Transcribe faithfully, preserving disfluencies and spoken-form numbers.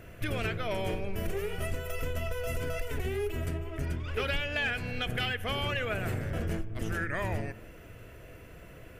Do you wanna go to the land of California? Well, I sure don't.